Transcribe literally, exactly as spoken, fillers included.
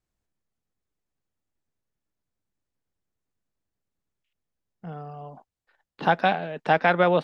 আহ, থাকা থাকার ব্যবস্থা